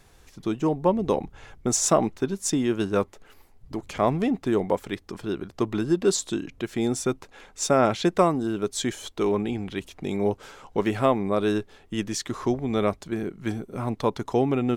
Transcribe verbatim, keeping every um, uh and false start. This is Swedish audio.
att jobba med dem. Men samtidigt ser ju vi att då kan vi inte jobba fritt och frivilligt. Då blir det styrt. Det finns ett särskilt angivet syfte och en inriktning. Och, och vi hamnar i, i diskussioner att vi, vi antar att det kommer en